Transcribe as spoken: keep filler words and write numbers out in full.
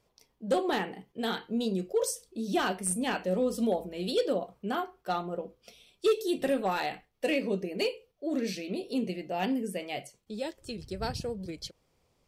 до мене на міні-курс «Як зняти розмовне відео на камеру», який триває три години у режимі індивідуальних занять. Як тільки ваше обличчя